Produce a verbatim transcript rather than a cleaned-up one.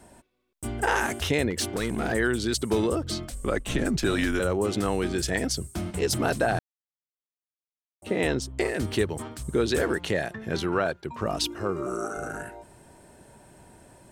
I can't explain my irresistible looks, but I can tell you that I wasn't always this handsome. It's my diet, cans, and kibble, because every cat has a right to prosper.